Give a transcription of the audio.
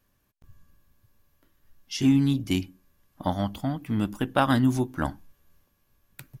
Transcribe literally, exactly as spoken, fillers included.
J'ai une idée. En rentrant, tu me prépares un nouveau plan.